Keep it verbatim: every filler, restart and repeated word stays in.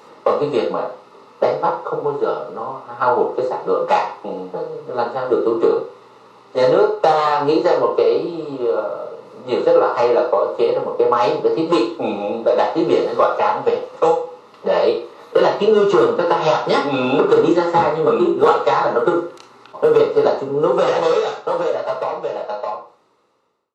Còn cái việc mà đánh bắt không bao giờ nó hao hụt cái sản lượng cả, làm sao được thủ trưởng. Nhà nước ta nghĩ ra một cái điều rất là hay là có chế ra một cái máy, một cái thiết bị để đặt dưới biển gọi cá về. Tốt. Đấy, tức là cái ngư trường ta ta hẹp nhé, nó cần đi ra xa nhưng mà cái gọi cá là nó cứ nó về, thế là chúng nó về mới là nó về là ta tóm, về là ta tóm.